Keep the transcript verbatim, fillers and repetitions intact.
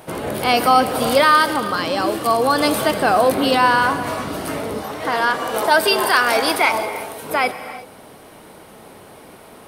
誒個紙啦，同埋有個 warning sticker O P 啦，係啦。首先就係呢隻，就係、是。